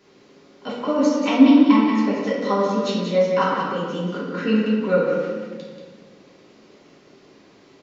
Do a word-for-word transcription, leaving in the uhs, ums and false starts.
Of course, any unexpected policy changes are updating could crimp growth.